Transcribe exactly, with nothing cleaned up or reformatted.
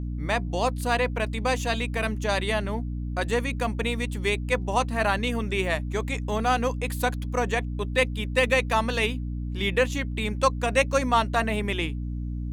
ਮੈਂ ਬਹੁਤ ਸਾਰੇ ਪ੍ਰਤਿਭਾਸ਼ਾਲੀ ਕਰਮਚਾਰੀਆਂ ਨੂੰ ਅਜੇ ਵੀ ਕੰਪਨੀ ਵਿੱਚ ਵੇਖ ਕੇ ਬਹੁਤ ਹੈਰਾਨੀ ਹੁੰਦੀ ਹੈ ਕਿਉਂਕਿ ਉਨ੍ਹਾਂ ਨੂੰ ਇੱਕ ਸਖ਼ਤ ਪ੍ਰੋਜੈਕਟ ਉੱਤੇ ਕੀਤੇ ਗਏ ਕੰਮ ਲਈ ਲੀਡਰਸ਼ਿਪ ਟੀਮ ਤੋਂ ਕਦੇ ਕੋਈ ਮਾਨਤਾ ਨਹੀਂ ਮਿਲੀ।